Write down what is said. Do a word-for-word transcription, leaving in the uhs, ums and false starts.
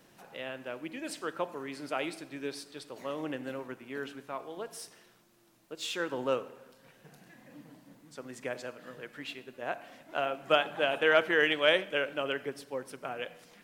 And uh, we do this for a couple of reasons. I used to do this just alone, and then over the years we thought, well, let's let's share the load. Some of these guys haven't really appreciated that, uh, but uh, they're up here anyway. They're, no, they're good sports about it.